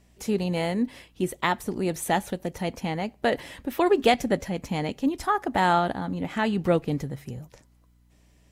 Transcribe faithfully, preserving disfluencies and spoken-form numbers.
tuning in. He's absolutely obsessed with the Titanic. But before we get to the Titanic, can you talk about um, you know, how you broke into the field?